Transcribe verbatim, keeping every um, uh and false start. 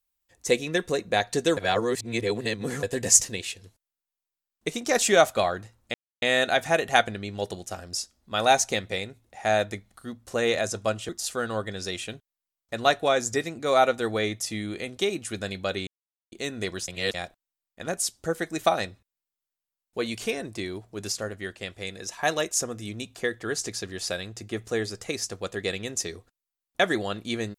taking their plate back to their at their destination. It can catch you off guard, and I've had it happen to me multiple times. My last campaign had the group play as a bunch of for an organization, and likewise didn't go out of their way to engage with anybody in they were staying at, and that's perfectly fine. What you can do with the start of your campaign is highlight some of the unique characteristics of your setting to give players a taste of what they're getting into. Everyone, even